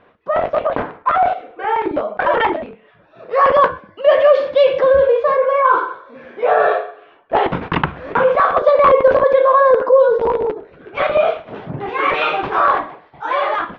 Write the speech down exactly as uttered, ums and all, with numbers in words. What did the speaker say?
Meglio, arrenditi. Raga, il mio joystick non mi servirà. Mi sta possedendo, sto facendo male al culo sto. Vieni, vieni.